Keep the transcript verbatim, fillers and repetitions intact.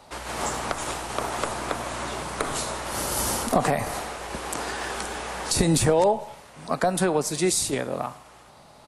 OK， 请求啊，干脆我直接写的啦。